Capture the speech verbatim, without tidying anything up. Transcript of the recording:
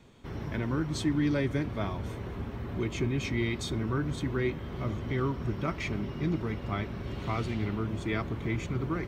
an emergency relay vent valve, which initiates an emergency rate of air reduction in the brake pipe, causing an emergency application of the brake.